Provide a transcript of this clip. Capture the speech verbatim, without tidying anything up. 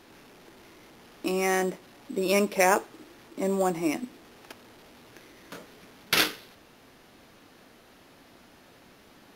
and the end cap in one hand.